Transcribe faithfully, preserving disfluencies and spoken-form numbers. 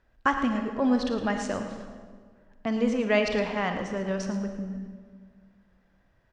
I think I could almost do it myself. And Lizzie raised her hand as though there was some weapon.